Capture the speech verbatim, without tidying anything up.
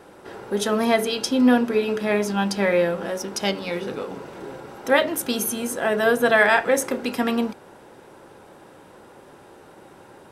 which only has eighteen known breeding pairs in Ontario as of ten years ago. Threatened species are those that are at risk of becoming endangered.